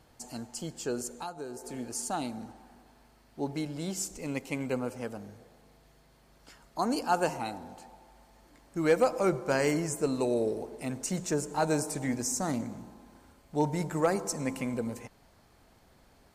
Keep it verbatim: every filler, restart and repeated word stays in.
and teaches others to do the same will be least in the kingdom of heaven. On the other hand, whoever obeys the law and teaches others to do the same will be great in the kingdom of heaven.